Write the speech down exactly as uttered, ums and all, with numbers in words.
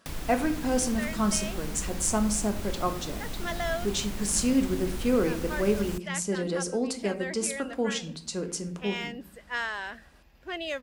Every person of consequence had some separate object, which he pursued with a fury that Waverley considered as altogether disproportionate to its importance.